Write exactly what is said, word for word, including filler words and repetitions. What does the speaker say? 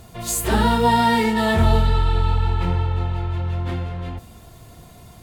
Вставай, народ!